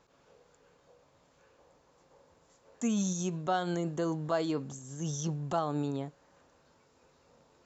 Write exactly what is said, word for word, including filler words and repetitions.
ты ебаный долбоеб заебал меня